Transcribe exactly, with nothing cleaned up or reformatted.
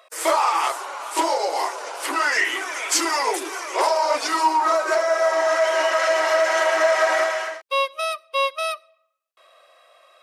Five, four, three, two, are you ready?